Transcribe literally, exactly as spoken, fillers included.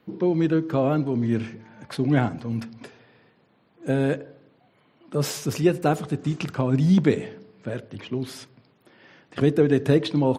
wo wir dort hatten, wo wir gesungen haben. Und äh, das, das Lied hat einfach den Titel gehabt, Liebe. Fertig, Schluss. Ich möchte euch den Text noch mal